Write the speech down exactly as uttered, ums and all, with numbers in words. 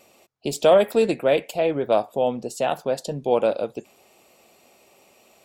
Historically the Great Kei River formed the southwestern border of the